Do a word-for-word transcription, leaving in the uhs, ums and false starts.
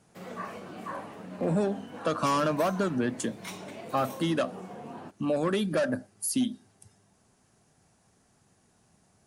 ਉਹ ਤਖਾਣਵੱਧ ਵਿੱਚ ਹਾਕੀ ਦਾ ਮੋਹੜੀ ਗੱਡ ਸੀ